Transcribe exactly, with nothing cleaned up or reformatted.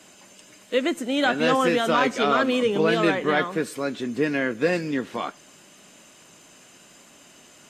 If it's an eat-up, you don't want to be on my team. I'm eating a meal right now. Blended breakfast, lunch, and dinner, then you're fucked.